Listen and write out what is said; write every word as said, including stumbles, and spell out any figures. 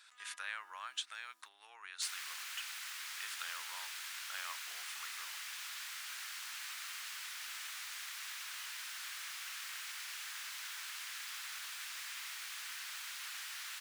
If they are right, they are gloriously right. If they are wrong, they are awfully wrong.